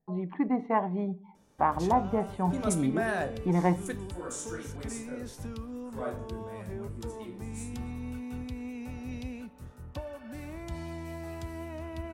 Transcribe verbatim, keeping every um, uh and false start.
aujourd'hui plus desservi par l'aviation civile. Il reste